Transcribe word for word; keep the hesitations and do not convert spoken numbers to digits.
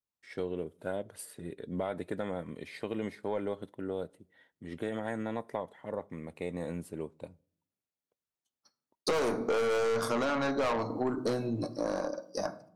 شغل وبتاع، بس بعد كده ما الشغل مش هو اللي واخد كل وقتي. مش جاي معايا ان انا اطلع واتحرك من مكاني انزل وبتاع. طيب آه خلينا نرجع ونقول إن آه يعني